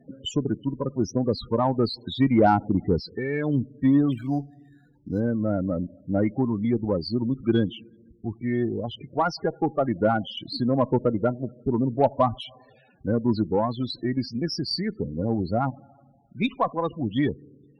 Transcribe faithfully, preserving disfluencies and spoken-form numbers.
sobretudo para a questão das fraldas geriátricas. É um peso, né, na, na, na economia do asilo muito grande, porque acho que quase que a totalidade, se não a totalidade, pelo menos boa parte, né, dos idosos, eles necessitam, né, usar vinte e quatro horas por dia